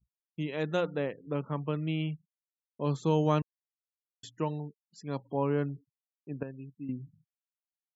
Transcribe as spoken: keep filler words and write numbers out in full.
He added that the company also wants strong Singaporean identity.